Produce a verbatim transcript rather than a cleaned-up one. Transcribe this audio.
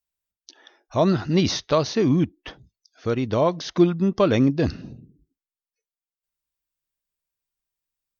Han nista seg ut, for i dag skulle den på lengde.